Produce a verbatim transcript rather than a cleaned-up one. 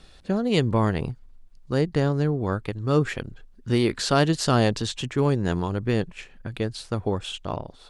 Johnny and Barney laid down their work and motioned the excited scientist to join them on a bench against the horse stalls.